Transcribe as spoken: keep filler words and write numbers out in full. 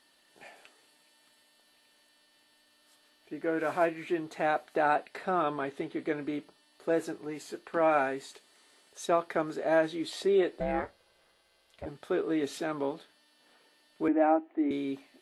If you go to hydrogen tap dot com, I think you're going to be pleasantly surprised. The cell comes as you see it there, completely assembled, without the